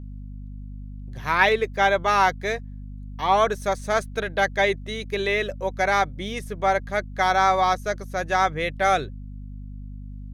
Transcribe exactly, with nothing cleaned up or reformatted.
घाइल करबाक आओर सशस्त्र डकैतीक लेल ओकरा बीस बरखक कारावासक सजा भेटल।